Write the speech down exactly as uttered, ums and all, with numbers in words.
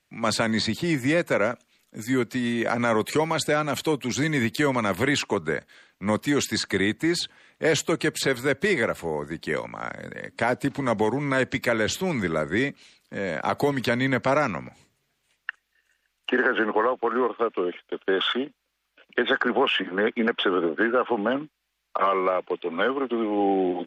μας ανησυχεί ιδιαίτερα, διότι αναρωτιόμαστε αν αυτό τους δίνει δικαίωμα να βρίσκονται νοτίως της Κρήτης, έστω και ψευδεπίγραφο δικαίωμα, κάτι που να μπορούν να επικαλεστούν δηλαδή, ε, ακόμη κι αν είναι παράνομο. Κύριε Χατζηνικολάου, πολύ ορθά το έχετε θέσει. Έτσι ακριβώς είναι, είναι ψευδεπίγραφο μεν, αλλά από τον Εύρο του